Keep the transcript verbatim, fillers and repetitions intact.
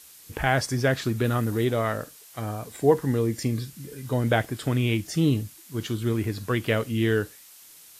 past, he's actually been on the radar uh, for Premier League teams going back to twenty eighteen, which was really his breakout year